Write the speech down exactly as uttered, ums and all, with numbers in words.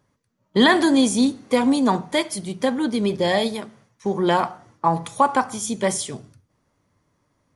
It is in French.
L'Indonésie termine en tête du tableau des médailles pour la en trois participations.